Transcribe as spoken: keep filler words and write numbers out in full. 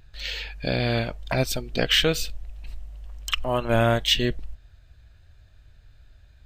uh, add some textures on the chip